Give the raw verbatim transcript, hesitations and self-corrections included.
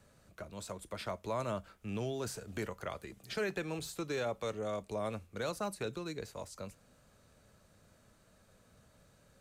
kā nosauts pašā plānā, nulles birokrātija. Šorīt mums studijā par plāna realizāciju atbildīgais valsts kanclers.